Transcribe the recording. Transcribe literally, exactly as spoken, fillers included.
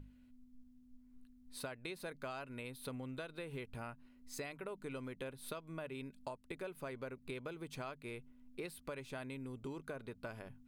ਸਾਡੀ ਸਰਕਾਰ ਨੇ ਸਮੁੰਦਰ ਦੇ ਹੇਠਾਂ ਸੈਂਕੜੋਂ kilometre submarine optical fibre cable ਵਿਛਾ ਕੇ ਇਸ ਪਰੇਸ਼ਾਨੀ ਨੂੰ ਦੂਰ ਕਰ ਦਿੱਤਾ ਹੈ।